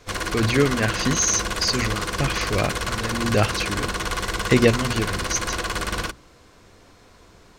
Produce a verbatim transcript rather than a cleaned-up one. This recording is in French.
Audio Mère-Fils se joint parfois un ami d'Arthur, également violoniste.